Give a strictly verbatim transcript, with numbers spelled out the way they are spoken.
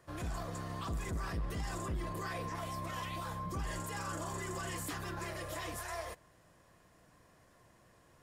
I'll be right there when you break. Run it down, homie, what is seven be the case.